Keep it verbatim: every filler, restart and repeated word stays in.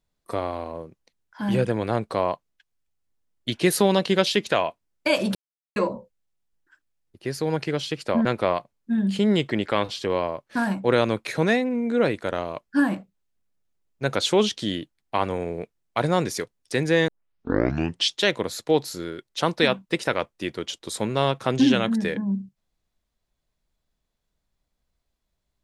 か。いや、はい。でもなんか、いけそうな気がしてきた。え、いけるよ。いけそうな気がしてきた。うん。なんか、うん。筋肉に関しては、はい。俺、あの、去年ぐらいから、はい。なんか正直、あの、あれなんですよ。全然、あの、ちっちゃい頃スポーツ、ちゃんとやっはい。てきたかっていうと、ちょっとそんな感じじゃうんうなくて、んうん。